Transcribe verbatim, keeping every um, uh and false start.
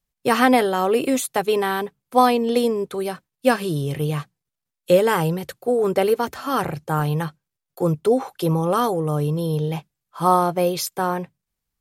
ja hänellä oli ystävinään vain lintuja ja hiiriä. Eläimet kuuntelivat hartaina, kun Tuhkimo lauloi niille haaveistaan